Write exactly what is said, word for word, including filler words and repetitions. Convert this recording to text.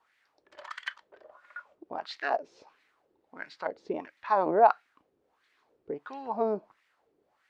Watch this. We're going to start seeing it power up. Pretty cool, huh?